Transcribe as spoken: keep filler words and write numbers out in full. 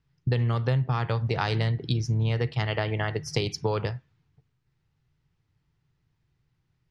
The northern part of the island is near the Canada-United States border.